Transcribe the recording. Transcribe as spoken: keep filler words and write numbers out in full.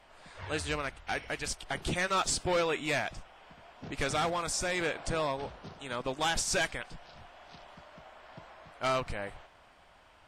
Ladies and gentlemen, I, I, I just I cannot spoil it yet because I want to save it until, you know, the last second. Okay.